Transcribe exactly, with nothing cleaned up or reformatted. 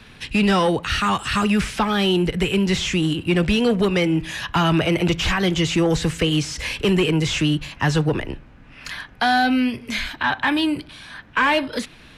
you know, how, how you find the industry, you know, being a woman, um, and, and the challenges you also face in the industry as a woman. Um, I, I mean, I...